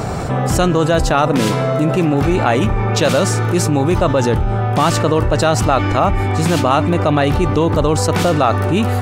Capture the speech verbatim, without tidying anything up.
सन दो हज़ार चार में इनकी मूवी आई चरस। इस मूवी का बजट पाँच करोड़ पचास लाख था, जिसने भारत में कमाई की दो करोड़ सत्तर लाख की